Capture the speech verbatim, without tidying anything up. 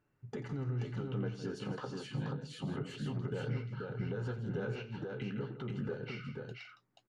Technologie d'automatisation traditionnelle sont le filon de guidage, le laser guidage et l'optoguidage.